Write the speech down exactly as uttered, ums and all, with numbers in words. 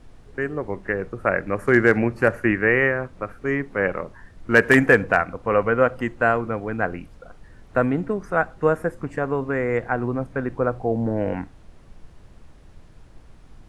decirlo, porque tú sabes, no soy de muchas ideas así, pero lo estoy intentando. Por lo menos aquí está una buena lista. También tú, tú has escuchado de algunas películas como